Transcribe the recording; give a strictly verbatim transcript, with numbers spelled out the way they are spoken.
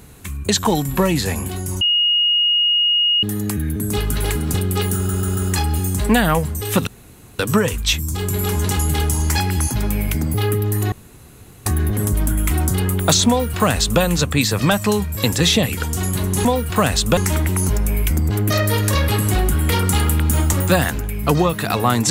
is called brazing. Now for the bridge. A small press bends a piece of metal into shape. Small press bends. Then a worker aligns